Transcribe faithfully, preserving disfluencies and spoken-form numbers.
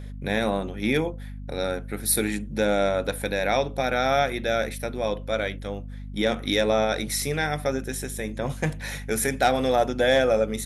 né, lá no Rio. Ela é professora de- da, da Federal do Pará e da Estadual do Pará. Então, e, a- e ela ensina a fazer T C C. Então, eu sentava no lado dela, ela me